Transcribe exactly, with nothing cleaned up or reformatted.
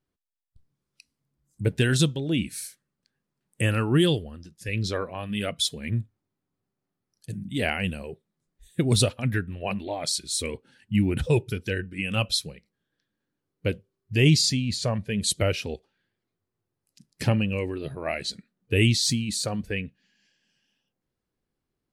But there's a belief, and a real one, that things are on the upswing. And yeah, I know it was one hundred one losses, so you would hope that there'd be an upswing. But they see something special coming over the horizon. They see something